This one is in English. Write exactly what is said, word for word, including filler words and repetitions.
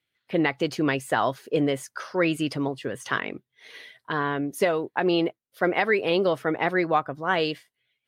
connected to myself in this crazy, tumultuous time. Um, so, I mean, from every angle, from every walk of life,